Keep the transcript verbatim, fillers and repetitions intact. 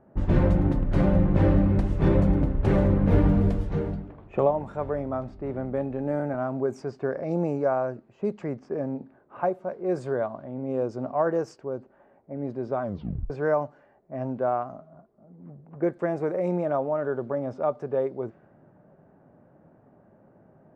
Shalom Chavrim, I'm Stephen Ben-Danoon, and I'm with Sister Amy uh, Sheetreats in Haifa, Israel. Amy is an artist with Amy's Designs Israel, and uh, good friends with Amy, and I wanted her to bring us up to date with